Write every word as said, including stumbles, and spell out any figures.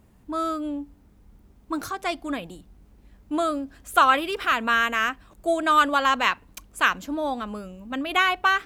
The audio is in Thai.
มึงมึงเข้าใจกูหน่อยดิมึงสอนที่ที่ผ่านมานะกูนอนวันละแบบสามชั่วโมงอะมึงมันไม่ได้ปะ